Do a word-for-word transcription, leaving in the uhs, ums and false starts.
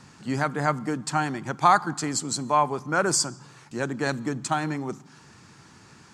You have to have good timing. Hippocrates was involved with medicine. You had to have good timing with